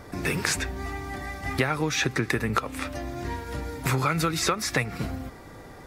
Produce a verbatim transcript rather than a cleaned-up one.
Denkst? Jaro schüttelte den Kopf. Woran soll ich sonst denken?